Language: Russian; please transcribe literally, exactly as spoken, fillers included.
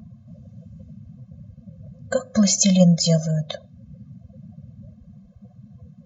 Как пластилин делают?